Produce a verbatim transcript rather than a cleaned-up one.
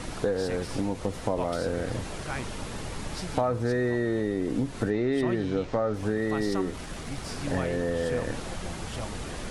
é, como eu posso falar, é, fazer empresa, fazer é,